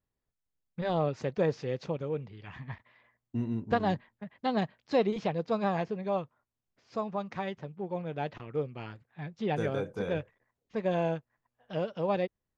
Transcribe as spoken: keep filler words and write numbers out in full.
没有谁对谁错的问题啦。嗯嗯当然，嗯嗯，当然最理想的状况还是能够双方开诚布公的来讨论吧。呃，既然对对有这个对，这个额额外的